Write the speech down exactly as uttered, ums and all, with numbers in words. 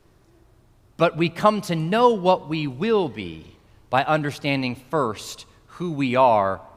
But we come to know what we will be by understanding first who we are